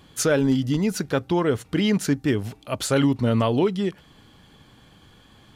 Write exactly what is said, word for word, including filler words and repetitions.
социальной единицы, которая, в принципе, в абсолютной аналогии